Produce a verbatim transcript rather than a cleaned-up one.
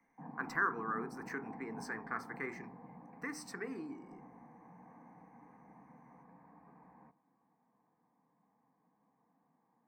and terrible roads that shouldn't be in the same classification. This, to me...